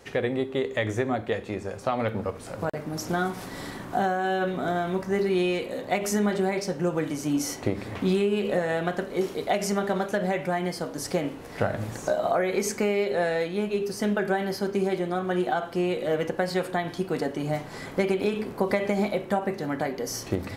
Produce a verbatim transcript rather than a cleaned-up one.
करेंगे कि एक्जिमा क्या चीज़ है। अस्सलाम वालेकुम डॉक्टर साहब। वालेकुम अस्सलाम। मुक़द्दर ये एक्जिमा जो है इट्स अ ग्लोबल डिजीज़। ठीक है। ये uh, मतलब एक्जिमा का मतलब है dryness of the skin. Dryness और इसके uh, ये एक तो सिंपल ड्राइनेस होती है जो नॉर्मली आपके with the passage of time ठीक हो जाती है, लेकिन एक को कहते हैं एटोपिक डर्मेटाइटिस। ठीक है।